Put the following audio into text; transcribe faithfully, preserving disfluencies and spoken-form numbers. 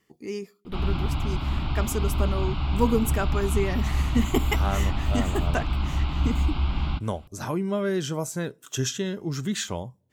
jejich dobrodružství, kam se dostanou vogonská poezie. Áno, áno, áno. Tak. No, zaujímavé je, že vlastne v češtine už vyšlo